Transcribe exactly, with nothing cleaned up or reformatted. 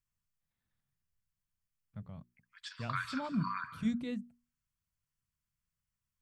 なんか、休まん、休憩、